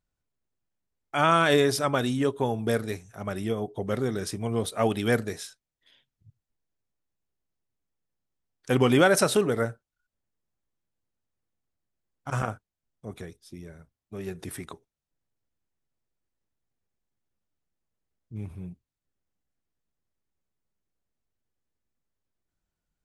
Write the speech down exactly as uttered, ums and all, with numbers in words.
Ah, es amarillo con verde. Amarillo con verde le decimos los auriverdes. El Bolívar es azul, ¿verdad? Ajá. Ok, sí, ya lo identifico. Ujú.